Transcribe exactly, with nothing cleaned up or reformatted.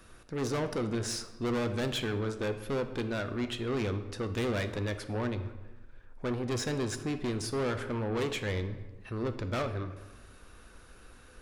The result of this little adventure was that Philip did not reach Ilium till daylight the next morning, when he descended sleepy and sore from a way train and looked about him.